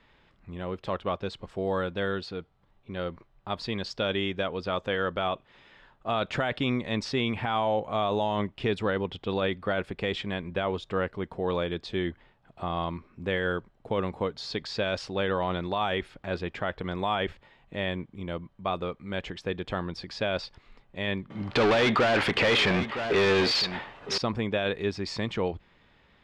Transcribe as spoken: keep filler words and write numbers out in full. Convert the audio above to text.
You know, we've talked about this before. There's a, you know, I've seen a study that was out there about uh, tracking and seeing how uh, long kids were able to delay gratification, and that was directly correlated to um, their quote-unquote success later on in life as they tracked them in life, and, you know, by the metrics they determined success. And delayed gratification is something that is essential.